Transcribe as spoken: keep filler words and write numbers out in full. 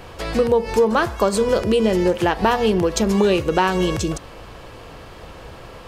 mười một Pro Max có dung lượng pin lần lượt là ba nghìn một trăm mười và ba nghìn chín trăm